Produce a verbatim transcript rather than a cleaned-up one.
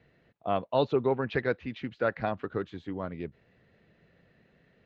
Um, also, go over and check out teach hoops dot com for coaches who want to get